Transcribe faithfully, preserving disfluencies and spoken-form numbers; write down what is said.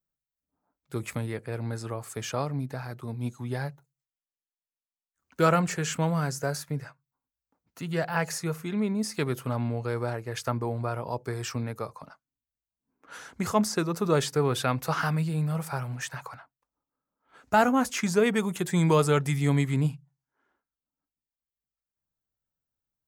دکمه قرمز را فشار می دهد و می گوید دارم چشمامو از دست میدم. دیگه عکس یا فیلمی نیست که بتونم موقع برگشتم به اون ور آب بهشون نگاه کنم. میخوام صداتو داشته باشم تا همه اینا رو فراموش نکنم. برام از چیزایی بگو که تو این بازار دیدی و میبینی.